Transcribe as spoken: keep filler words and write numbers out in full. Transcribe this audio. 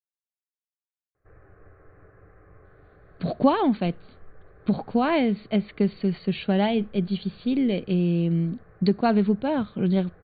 Pourquoi en fait? Pourquoi est-ce est-ce que ce, ce choix-là est, est difficile et de quoi avez-vous peur? Je veux dire,